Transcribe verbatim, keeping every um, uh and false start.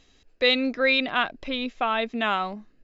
Bin green at P five now.